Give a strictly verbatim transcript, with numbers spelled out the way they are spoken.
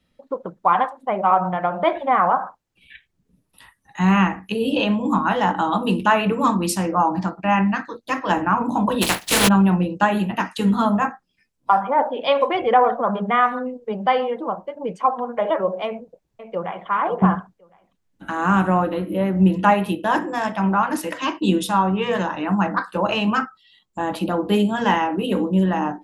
Tục tập quán ở Sài Gòn là đón Tết như nào á? À, ý em muốn hỏi là ở miền Tây đúng không? Vì Sài Gòn thì thật ra nó chắc là nó cũng không có gì đặc trưng đâu, nhưng mà miền Tây thì nó đặc trưng hơn đó. À, thế là thì em có biết gì đâu, nói chung là miền Nam, miền Tây, nói chung là Tết miền trong đấy là được, em em tiểu đại khái mà. À rồi để, để, miền Tây thì Tết ờ, trong đó nó sẽ khác nhiều so với lại ở ngoài Bắc chỗ em á. À, thì đầu tiên á là ví dụ như là